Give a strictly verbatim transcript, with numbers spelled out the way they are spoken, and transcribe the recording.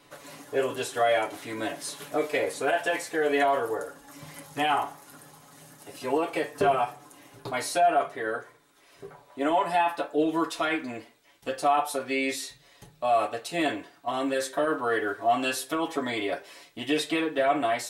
it'll just dry out in a few minutes. Okay, so that takes care of the outerwear. Now, if you look at uh, my setup here, you don't have to over tighten the tops of these, uh, the tin on this carburetor, on this filter media. You just get it down nice